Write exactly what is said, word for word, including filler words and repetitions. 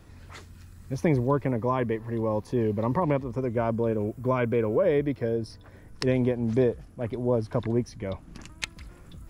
This thing's working a glide bait pretty well too, but I'm probably going to have to throw the glide bait, glide bait away because it ain't getting bit like it was a couple weeks ago.